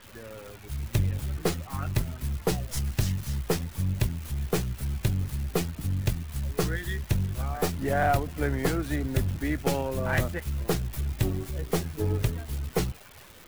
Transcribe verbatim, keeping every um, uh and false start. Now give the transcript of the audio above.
the, the video is on. Are you ready? Uh, yeah, we play music, meet people. Uh, I think